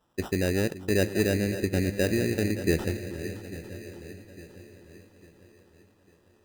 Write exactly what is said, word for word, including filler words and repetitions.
Especialidad de la Sanitaria y Religiosa.